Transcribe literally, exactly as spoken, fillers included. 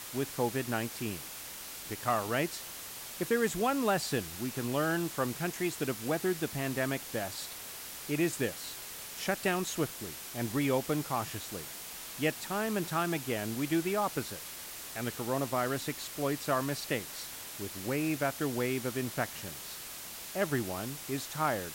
with COVID nineteen. Picard writes, "If there is one lesson we can learn from countries that have weathered the pandemic best, it is this: shut down swiftly and reopen cautiously. Yet time and time again we do the opposite, and the coronavirus exploits our mistakes with wave after wave of infections. Everyone is tired